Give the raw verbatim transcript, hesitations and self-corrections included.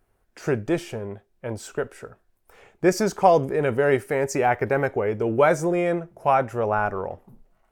tradition and scripture. This is called, in a very fancy academic way, the Wesleyan quadrilateral.